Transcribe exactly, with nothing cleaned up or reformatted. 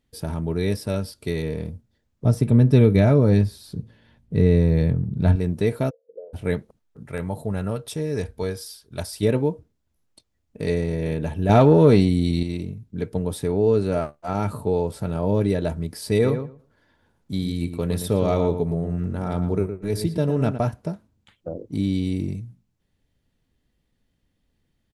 esas hamburguesas que básicamente lo que hago es eh, las lentejas, las re- remojo una noche, después las ciervo, eh, las lavo y le pongo cebolla, ajo, zanahoria, las mixeo y con eso hago como una hamburguesita, ¿no? Una pasta y